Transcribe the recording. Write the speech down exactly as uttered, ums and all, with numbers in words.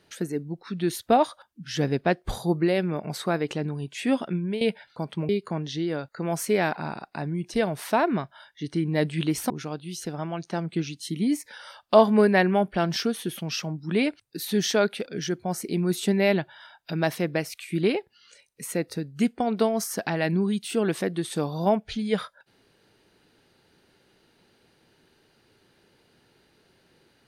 Je faisais beaucoup de sport, j'avais pas de problème en soi avec la nourriture, mais quand, mon... quand j'ai commencé à, à, à muter en femme, j'étais une adolescente. Aujourd'hui, c'est vraiment le terme que j'utilise. Hormonalement, plein de choses se sont chamboulées. Ce choc, je pense, émotionnel euh, m'a fait basculer. Cette dépendance à la nourriture, le fait de se remplir